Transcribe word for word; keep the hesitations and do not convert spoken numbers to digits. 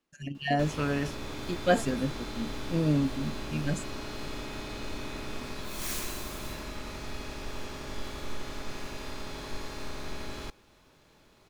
ね、それ、言いますよね、そういうの。うん、言います。